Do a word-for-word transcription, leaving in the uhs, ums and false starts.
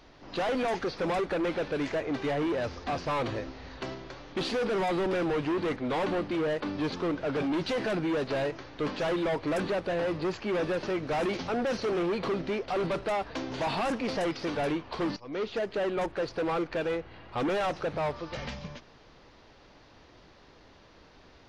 Child lock इस्तेमाल करने का तरीका इंतहाई आसान है। पिछले दरवाजों में मौजूद एक नॉब होती है जिसको अगर नीचे कर दिया जाए तो चाइल्ड लॉक लग जाता है, जिसकी वजह से गाड़ी अंदर से नहीं खुलती, अलबत्ता बाहर की साइड से गाड़ी खुल। हमेशा चाइल्ड लॉक का इस्तेमाल करें। हमें आपका तहफ़्फ़ुज़